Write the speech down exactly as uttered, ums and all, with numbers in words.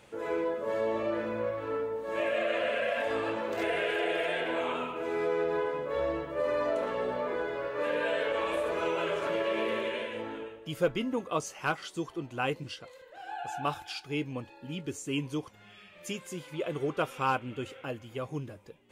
Die Verbindung aus Herrschsucht und Leidenschaft, aus Machtstreben und Liebessehnsucht zieht sich wie ein roter Faden durch all die Jahrhunderte.